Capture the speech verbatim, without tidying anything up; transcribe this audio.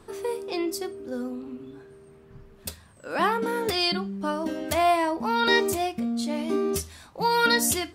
into bloom. Write my little poem, I wanna take a chance, wanna sip